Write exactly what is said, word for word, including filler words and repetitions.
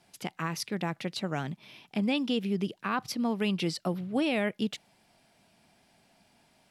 to ask your doctor to run, and then gave you the optimal ranges of where each